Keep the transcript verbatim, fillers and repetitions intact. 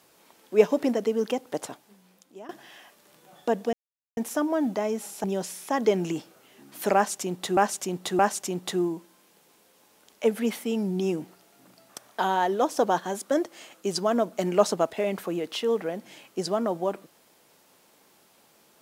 We are hoping that they will get better. Yeah? But when someone dies and you're suddenly thrust into, thrust into, thrust into everything new. Uh, loss of a husband is one of, and loss of a parent for your children is one of what